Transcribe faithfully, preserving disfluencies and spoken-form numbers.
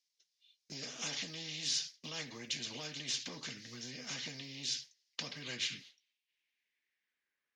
The Akanese language is widely spoken with the Akanese population.